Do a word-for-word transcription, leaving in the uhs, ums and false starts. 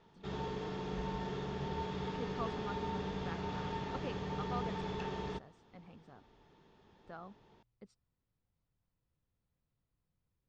Kid calls from Lucky's mother in the background. Okay, I'll call again sometime, she says, and hangs up. Though, it's